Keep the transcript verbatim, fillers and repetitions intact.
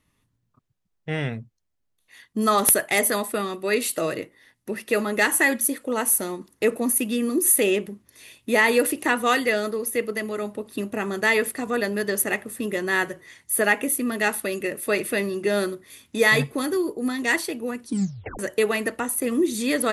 Hum, Nossa, essa é uma- foi uma boa história. Porque o mangá saiu de circulação, eu consegui ir num sebo. E aí eu ficava olhando, o sebo demorou um pouquinho pra mandar, e eu ficava olhando, meu Deus, será que eu fui enganada? Será que esse mangá foi, enga- foi, foi um engano? E aí, hum, quando o mangá chegou aqui em casa, eu ainda passei uns dias